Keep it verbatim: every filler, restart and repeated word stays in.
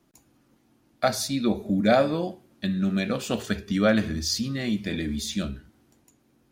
Ha sido jurado en numerosos festivales de cine y televisión.